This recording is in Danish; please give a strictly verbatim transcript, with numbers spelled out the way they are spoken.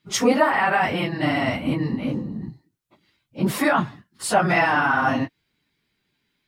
Twitter er der en, en, en, en fyr, som er